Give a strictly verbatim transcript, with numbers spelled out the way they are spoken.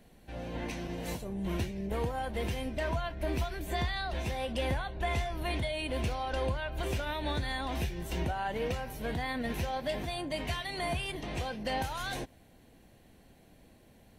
Some in the world, they think they're working for themselves. They get up every day to go to work for someone else, and somebody works for them, and so they think they got it made, but they're all